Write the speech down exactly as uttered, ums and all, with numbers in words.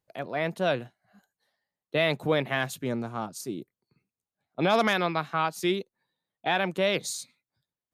Atlanta, Dan Quinn has to be in the hot seat. Another man on the hot seat, Adam Gase.